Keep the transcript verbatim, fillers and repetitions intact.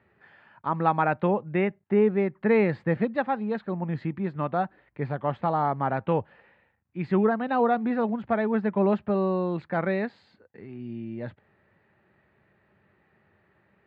amb la Marató de T V tres. De fet, ja fa dies que el municipi es nota que s'acosta a la Marató. I segurament hauran vist alguns paraigües de colors pels carrers i es